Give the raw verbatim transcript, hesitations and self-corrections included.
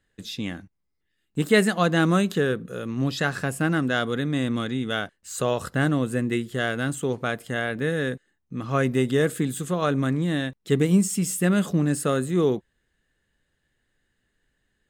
چیان. یکی از این آدمایی که مشخصاً هم درباره معماری و ساختن و زندگی کردن صحبت کرده هایدگر، فیلسوف آلمانیه که به این سیستم خونه‌سازی و